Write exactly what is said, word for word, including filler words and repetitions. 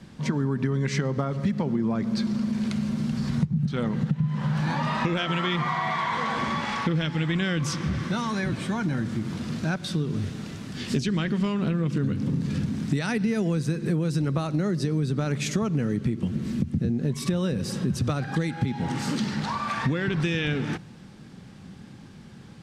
We were doing a show about people we liked. So, who happened to be, who happened to be nerds? No, they were extraordinary people. Absolutely. Is your microphone? I don't know if you're... The idea was that it wasn't about nerds, it was about extraordinary people. And it still is. It's about great people. Where did the...